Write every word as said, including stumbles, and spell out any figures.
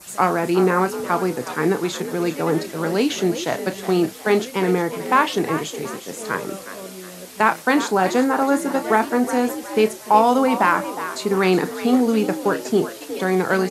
already, now is probably the time that we should really go into the relationship between French and American fashion industries at this time. That French legend that Elizabeth references dates all the way back to the reign of King Louis the fourteenth during the early